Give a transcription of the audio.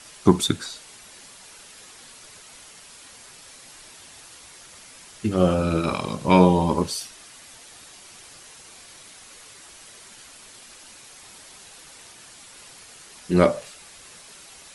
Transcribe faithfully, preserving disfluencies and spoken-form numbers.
توب ستة. اه آه، أرسنال. لا.